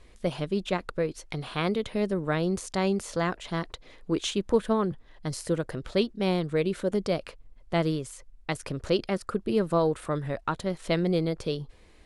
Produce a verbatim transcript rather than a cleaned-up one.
the heavy jackboots and handed her the rain-stained slouch hat, which she put on, and stood a complete man ready for the deck, that is, as complete as could be evolved from her utter femininity.